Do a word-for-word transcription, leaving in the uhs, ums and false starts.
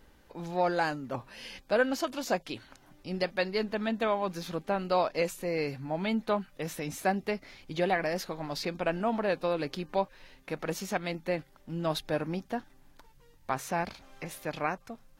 volando. Pero nosotros aquí, independientemente, vamos disfrutando este momento, este instante, y yo le agradezco como siempre a nombre de todo el equipo que precisamente nos permita pasar este rato